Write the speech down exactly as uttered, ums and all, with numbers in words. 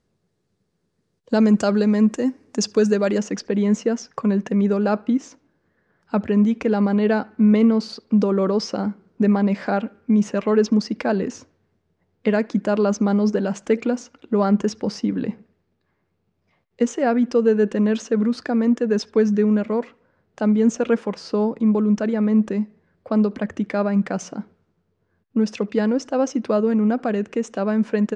Lamentablemente, después de varias experiencias con el temido lápiz, aprendí que la manera menos dolorosa de manejar mis errores musicales era quitar las manos de las teclas lo antes posible. Ese hábito de detenerse bruscamente después de un error también se reforzó involuntariamente cuando practicaba en casa. Nuestro piano estaba situado en una pared que estaba enfrente